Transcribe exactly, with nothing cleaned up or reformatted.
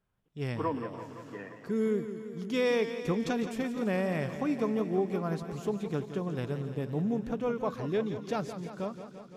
예. 그럼요. 예. 그 이게 경찰이 최근에 허위 경력 의혹에 관해서 불송치 결정을 내렸는데 논문 표절과 관련이 있지 않습니까?